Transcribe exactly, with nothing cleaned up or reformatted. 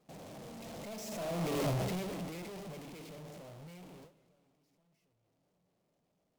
Tests found they contain various medications for nail erectile dysfunction.